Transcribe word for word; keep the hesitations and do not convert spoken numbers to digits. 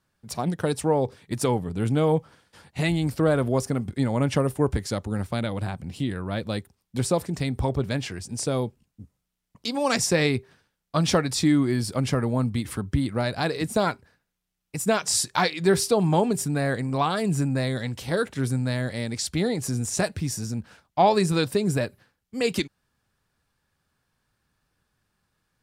time the credits roll, it's over. There's no hanging thread of what's going to, you know, when Uncharted four picks up, we're going to find out what happened here, right? Like, they're self-contained pulp adventures. And so even when I say Uncharted two is Uncharted one beat for beat, right? I, it's not, it's not, I, there's still moments in there and lines in there and characters in there and experiences and set pieces and all these other things that make it